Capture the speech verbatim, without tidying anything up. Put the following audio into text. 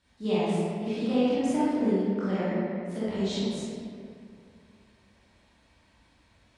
Yes, if he gave himself leave, Claire, said Patience.